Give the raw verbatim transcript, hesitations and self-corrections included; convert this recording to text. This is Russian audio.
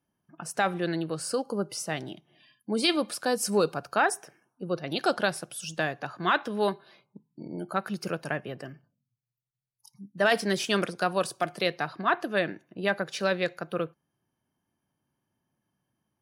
Оставлю на него ссылку в описании. Музей выпускает свой подкаст, и вот они как раз обсуждают Ахматову как литературоведы. Давайте начнем разговор с портрета Ахматовой. Я, как человек, который